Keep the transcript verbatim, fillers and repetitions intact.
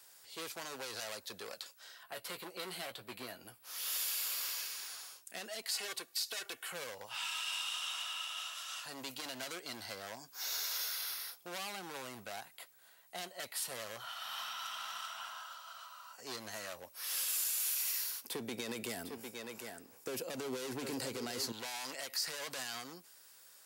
Here's one of the ways I like to do it. I take an inhale to begin. And exhale to start to curl. And begin another inhale while I'm rolling back. And exhale. Inhale. To begin again. To begin again. There's other ways we can take a nice long exhale down.